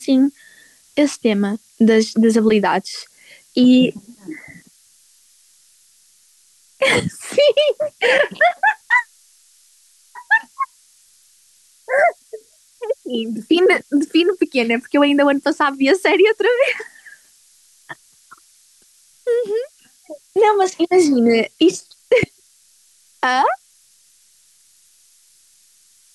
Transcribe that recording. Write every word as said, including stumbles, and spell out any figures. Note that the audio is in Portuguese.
sim esse tema das, das habilidades. E... Sim! Sim, define, define pequena, porque eu ainda o ano passado vi a série outra vez. Uhum. Não, mas imagina, isto... Ah?